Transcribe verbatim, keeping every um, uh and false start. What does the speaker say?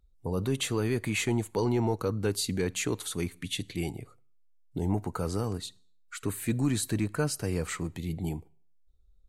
Молодой человек еще не вполне мог отдать себе отчет в своих впечатлениях, но ему показалось, что в фигуре старика, стоявшего перед ним,